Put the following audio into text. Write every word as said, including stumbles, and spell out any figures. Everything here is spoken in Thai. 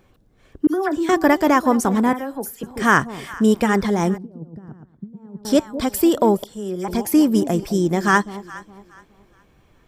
เมื่อวันที่ห้ากรกฎาคมสองพันห้าร้อยหกสิบค่ะมีการแถลงคิดแท็กซี่โอเคและแท็กซี่ วี ไอ พี นะคะ